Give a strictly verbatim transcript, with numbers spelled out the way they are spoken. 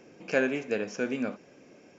calories that a serving of